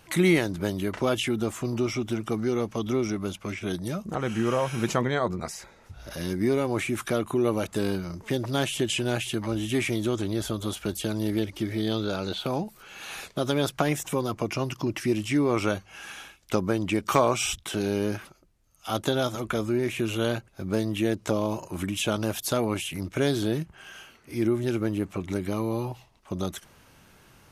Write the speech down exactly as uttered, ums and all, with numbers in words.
klient będzie płacił do funduszu, tylko biuro podróży bezpośrednio. Ale biuro wyciągnie od nas. Biuro musi wkalkulować te piętnaście, trzynaście bądź dziesięć złotych. Nie są to specjalnie wielkie pieniądze, ale są. Natomiast państwo na początku twierdziło, że to będzie koszt, a teraz okazuje się, że będzie to wliczane w całość imprezy i również będzie podlegało podatkowi.